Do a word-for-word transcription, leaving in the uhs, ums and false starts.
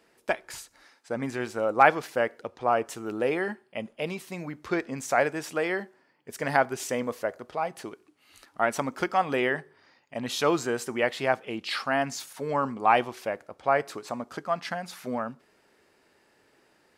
effects. So that means there's a live effect applied to the layer, and anything we put inside of this layer, it's going to have the same effect applied to it. All right, so I'm going to click on layer, and it shows us that we actually have a transform live effect applied to it. So I'm going to click on transform.